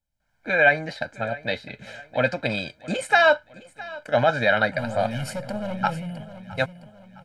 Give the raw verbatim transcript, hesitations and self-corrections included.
僕 ライン でしか繋がってないし、俺特にインスタとかマジでやらないからさ。インスタやったことないんだよね。いや